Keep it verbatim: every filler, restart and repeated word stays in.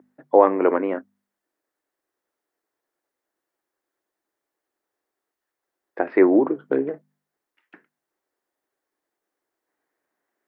o anglomanía. ¿Estás seguro?